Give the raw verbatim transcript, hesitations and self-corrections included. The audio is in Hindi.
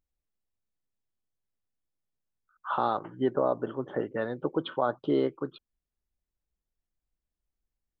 हाँ, ये तो आप बिल्कुल सही कह रहे हैं। तो कुछ वाक्य कुछ